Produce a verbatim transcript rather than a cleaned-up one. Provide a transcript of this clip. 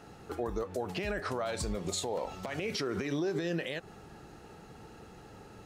or the organic horizon of the soil. By nature, they live in and